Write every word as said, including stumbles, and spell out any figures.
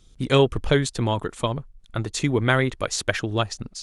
The Earl proposed to Margaret Farmer, and the two were married by special licence.